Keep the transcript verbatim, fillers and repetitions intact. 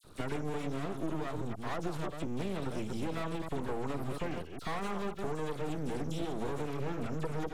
நடைமுறையினால் உருவாகும் பாதுகாப்பின்மை அல்லது இயலாமை போன்ற உணர்வுகள் காணாமல் போனவர்களின் நெருங்கிய உறவினர்கள் நண்பர்களுக்கு